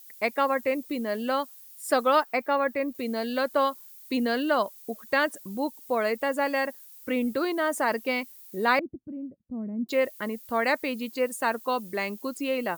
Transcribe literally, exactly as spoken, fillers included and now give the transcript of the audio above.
एका वाटेन पिनल्लो सगळो एका वाटेन पिनल्लो तो पिनल्लो उगटांच बूक पळयता जाल्यार प्रिंटूय ना सारकें लायट प्रिंट थोड्यांचेर आनी थोड्या पेजीचेर सारको ब्लँकूच येयला.